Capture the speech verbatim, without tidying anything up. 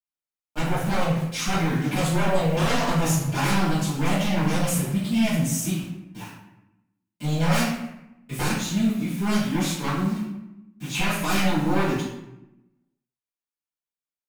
Like we're feeling triggered because we're in the middle of this battle that's raging around us that we can't even see. Yeah. And you know what? If that's you, you feel like you're struggling, that you're fighting a war that